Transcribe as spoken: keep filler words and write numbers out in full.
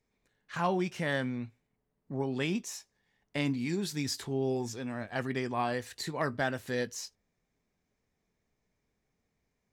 how we can relate and use these tools in our everyday life to our benefits.